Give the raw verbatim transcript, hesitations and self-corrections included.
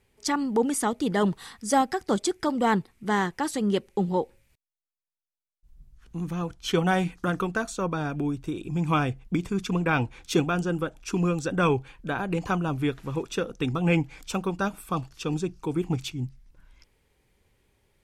trăm bốn mươi sáu tỷ đồng do các tổ chức công đoàn và các doanh nghiệp ủng hộ. Vào chiều nay, đoàn công tác do bà Bùi Thị Minh Hoài, Bí thư Trung ương Đảng, Trưởng ban Dân vận Trung ương dẫn đầu đã đến thăm làm việc và hỗ trợ tỉnh Bắc Ninh trong công tác phòng chống dịch cô vít mười chín.